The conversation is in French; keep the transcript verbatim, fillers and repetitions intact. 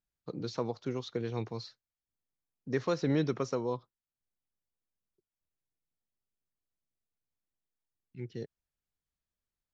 de savoir toujours ce que les gens pensent. Des fois, c'est mieux de pas savoir. Ok.